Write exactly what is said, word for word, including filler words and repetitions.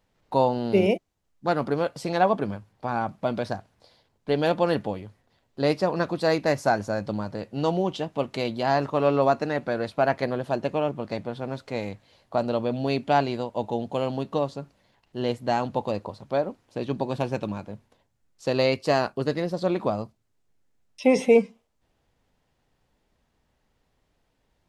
con, Sí, bueno, primero, sin el agua primero, para empezar. Primero pone el pollo. Le echas una cucharadita de salsa de tomate. No muchas, porque ya el color lo va a tener, pero es para que no le falte color, porque hay personas que cuando lo ven muy pálido o con un color muy cosa, les da un poco de cosa. Pero se echa un poco de salsa de tomate. Se le echa. ¿Usted tiene sazón licuado? sí, sí.